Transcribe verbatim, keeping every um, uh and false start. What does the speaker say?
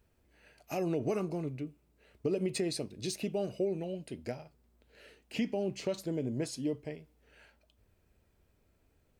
I don't know what I'm going to do. But let me tell you something. Just keep on holding on to God. Keep on trusting him in the midst of your pain.